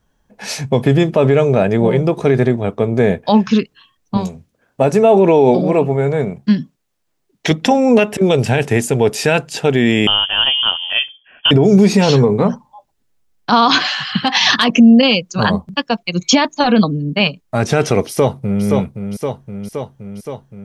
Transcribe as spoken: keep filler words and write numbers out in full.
뭐 비빔밥 이런 거 아니고 어, 인도 커리 데리고 갈 건데, 어, 그래, 어, 음. 마지막으로 어, 물어보면은 응. 교통 같은 건 잘 돼 있어? 뭐 지하철이 너무 무시하는 건가? 아, 아, 근데 좀 어. 안타깝게도 지하철은 없는데, 아, 지하철 없어? 음, 없어? 음, 없어? 음, 없어? 음, 없어?